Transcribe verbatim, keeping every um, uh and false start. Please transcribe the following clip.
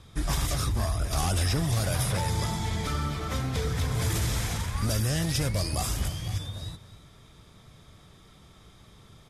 أخبار على جوهر اف ام. منال جاب الله.